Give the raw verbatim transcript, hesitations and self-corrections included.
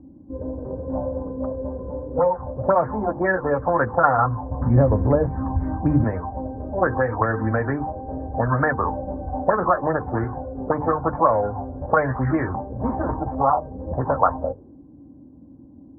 Well, until I see you again at the appointed time, you have a blessed evening, or a day, wherever you may be. And remember, Heaven's Light Ministry, preacher on patrol, praying for you. Be sure to subscribe, hit that like button.